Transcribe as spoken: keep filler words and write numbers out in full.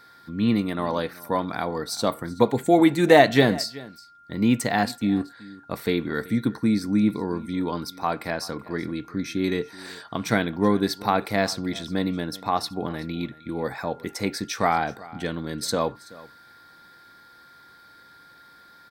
meaning in our life from our suffering. But before we do that, gents, I need to ask you a favor. If you could please leave a review on this podcast, I would greatly appreciate it. I'm trying to grow this podcast and reach as many men as possible, and I need your help. It takes a tribe, gentlemen. So